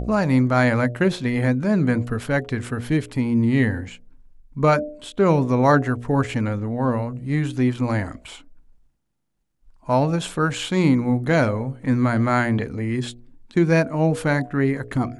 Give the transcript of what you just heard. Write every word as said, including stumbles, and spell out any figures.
Lighting by electricity had then been perfected for fifteen years, but still the larger portion of the world used these lamps. All this first scene will go, in my mind at least, to that olfactory accompaniment.